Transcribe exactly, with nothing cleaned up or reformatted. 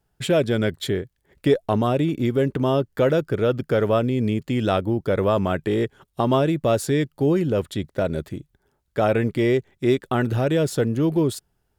નિરાશાજનક છે કે અમારી ઇવેન્ટમાં કડક રદ કરવાની નીતિ લાગુ કરવા માટે અમારી પાસે કોઈ લવચીકતા નથી, કારણ કે એક અણધાર્યા સંજોગો